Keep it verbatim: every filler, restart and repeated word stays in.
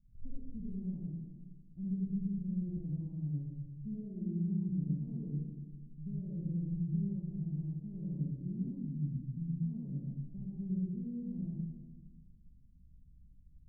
Put to the water, and the deep may abide, slay yonder hours, there will come forth from that sword lightning and fire that will kill them.